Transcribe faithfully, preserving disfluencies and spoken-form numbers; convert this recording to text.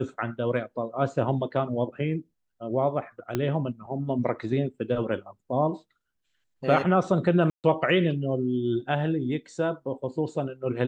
عن دوري ابطال اسيا. هم كانوا واضحين واضح عليهم ان هم مركزين في دوري الابطال. فاحنا اصلا كنا متوقعين انه الاهلي يكسب، خصوصا انه الهلال